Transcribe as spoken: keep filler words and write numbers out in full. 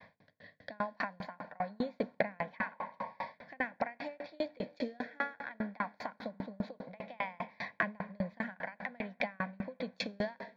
เก้าพันสามร้อยยี่สิบ รายค่ะขณะประเทศที่ติดเชื้อห้าอันดับสะสมสูงสุดได้แก่อันดับหนึ่งสหรัฐอเมริกามีผู้ติดเชื้อ